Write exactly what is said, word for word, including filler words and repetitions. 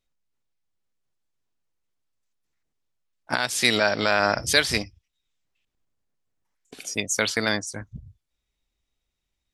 Ah, sí, la, la Cersei. Sí, Cersei Lannister.